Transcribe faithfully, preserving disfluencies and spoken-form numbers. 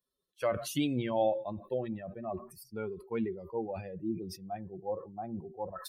Jorginho Antonia penaltist löödud kolliga Go Ahead Eaglesi mängu, kor- mängu korraks